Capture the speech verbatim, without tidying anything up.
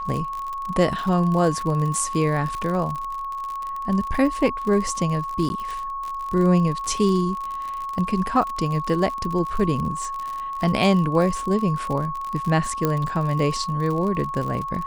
that home was woman's sphere after all, and the perfect roasting of beef, brewing of tea, and concocting of delectable puddings, an end worth living for if masculine commendation rewarded the labour.